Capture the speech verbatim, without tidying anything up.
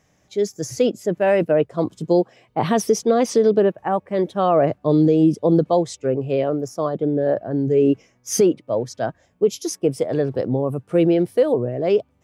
The seats are very, very comfortable. It has this nice little bit of Alcantara on the on the bolstering here on the side and the and the seat bolster, which just gives it a little bit more of a premium feel, really.